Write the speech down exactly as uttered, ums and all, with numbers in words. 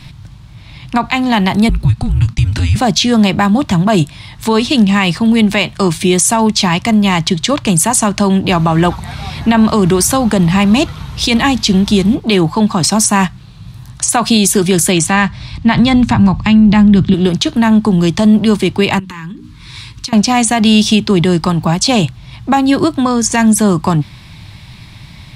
Ngọc Anh là nạn nhân cuối cùng được tìm thấy vào trưa ngày ba mươi mốt tháng bảy với hình hài không nguyên vẹn ở phía sau trái căn nhà trực chốt cảnh sát giao thông đèo Bảo Lộc, nằm ở độ sâu gần hai mét, khiến ai chứng kiến đều không khỏi xót xa. Sau khi sự việc xảy ra, nạn nhân Phạm Ngọc Anh đang được lực lượng chức năng cùng người thân đưa về quê an táng. Chàng trai ra đi khi tuổi đời còn quá trẻ, bao nhiêu ước mơ dang dở còn